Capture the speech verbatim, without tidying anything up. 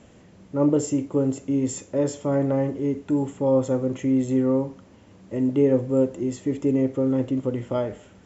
number sequence is S five nine eight two four seven three zero and date of birth is fifteen April nineteen forty five